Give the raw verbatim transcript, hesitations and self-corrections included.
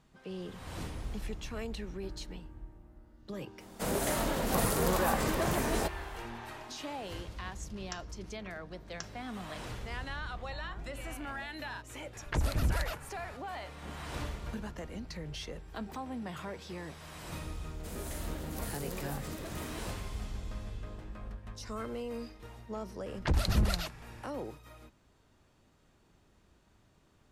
B, if you're trying to reach me, blink. Che asked me out to dinner with their family. Nana, abuela, this is Miranda. Sit. Start. Start what? What about that internship? I'm following my heart here. How'd it go? Charming, lovely. Oh.